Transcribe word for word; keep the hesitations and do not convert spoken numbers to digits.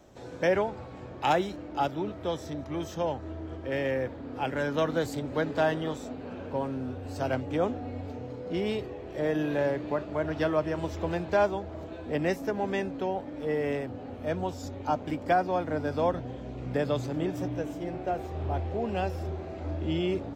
Pero hay adultos incluso eh, alrededor de cincuenta años con sarampión y el, eh, bueno, ya lo habíamos comentado, en este momento eh, hemos aplicado alrededor de doce mil setecientas vacunas y